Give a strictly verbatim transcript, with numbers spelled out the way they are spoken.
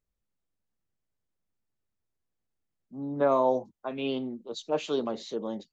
No, I mean, especially my siblings.